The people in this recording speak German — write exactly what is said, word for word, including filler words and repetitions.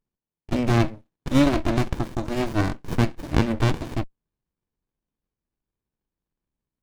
In der Elektrophorese wirkt eine deutliche